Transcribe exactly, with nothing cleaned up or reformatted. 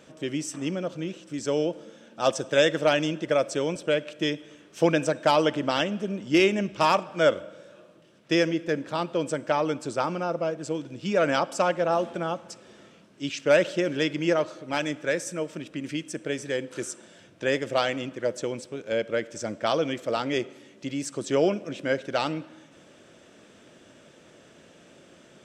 Wir wissen immer noch nicht, wieso also trägerfreien Integrationsprojekte von den Sankt Galler Gemeinden, jenem Partner, der mit dem Kanton Sankt Gallen zusammenarbeiten sollte, hier eine Absage erhalten hat. Ich spreche und lege mir auch meine Interessen offen. Ich bin Vizepräsident des trägerfreien Integrationsprojektes Sankt Gallen und ich verlange die Diskussion und ich möchte dann